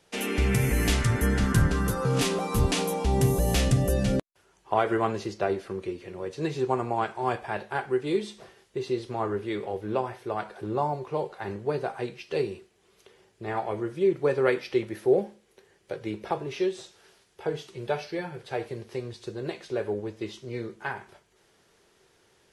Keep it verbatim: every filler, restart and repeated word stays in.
Hi everyone, this is Dave from Geekanoids, and this is one of my iPad app reviews. This is my review of Lifelike Alarm Clock and Weather H D. Now, I reviewed Weather H D before, but the publishers, Post Industria, have taken things to the next level with this new app.